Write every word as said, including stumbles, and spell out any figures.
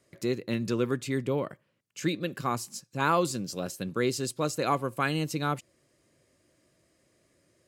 and delivered to your door. Treatment costs thousands less than braces, plus they offer financing options.